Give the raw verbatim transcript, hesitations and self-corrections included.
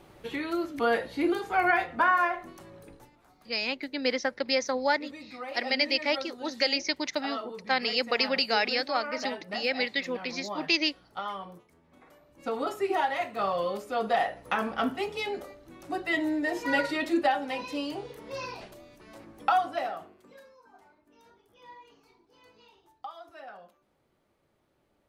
shoes, but she looks alright. Bye. गए हैं क्योंकि मेरे साथ कभी ऐसा हुआ नहीं और मैंने देखा है कि उस गली से कुछ कभी उठता नहीं है। बड़ी बड़ी गाड़ियां तो आगे से उठती है, मेरी तो छोटी सी स्कूटी थी। So we'll see how that goes. So that I'm I'm thinking within this next year, twenty eighteen. Oh, Zell.